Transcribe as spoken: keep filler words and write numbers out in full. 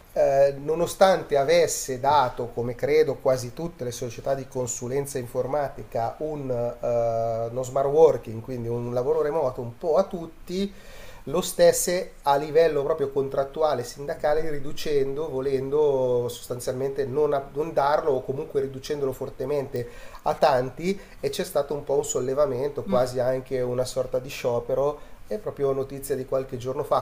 eh, nonostante avesse dato, come credo quasi tutte le società di consulenza informatica, un, eh, uno smart working, quindi un lavoro remoto un po' a tutti, lo stesse a livello proprio contrattuale sindacale riducendo, volendo sostanzialmente non, a, non darlo o comunque riducendolo fortemente a tanti, e c'è stato un po' un sollevamento, quasi anche una sorta di sciopero. È proprio notizia di qualche giorno fa.